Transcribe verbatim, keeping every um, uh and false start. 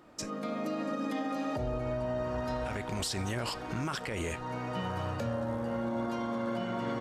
Avec Monseigneur Marc Hayet.